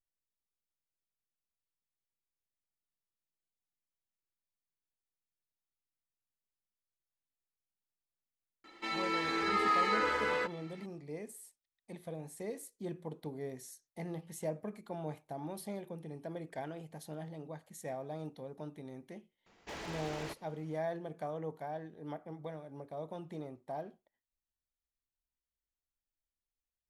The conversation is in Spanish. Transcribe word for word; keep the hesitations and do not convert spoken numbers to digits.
Bueno, yo principalmente te recomiendo el inglés, el francés y el portugués, en especial porque como estamos en el continente americano y estas son las lenguas que se hablan en todo el continente, nos abriría el mercado local, el mar- bueno, el mercado continental.